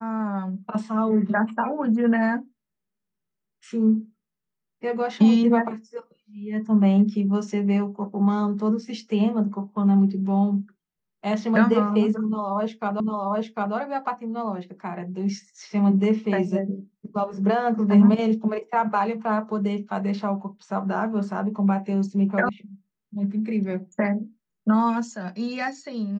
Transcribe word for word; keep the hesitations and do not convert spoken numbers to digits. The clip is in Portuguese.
A saúde. da saúde, né? Sim. Eu gosto muito E da parte de fisiologia também, que você vê o corpo humano, todo o sistema do corpo humano é muito bom. É o sistema de aham, defesa imunológica, eu adoro ver a parte imunológica, cara, do sistema de defesa. sério. Glóbulos brancos, Aham. vermelhos, como eles trabalham para poder pra deixar o corpo saudável, sabe? Combater os micro-organismos. Muito incrível. Sério. Nossa, e assim,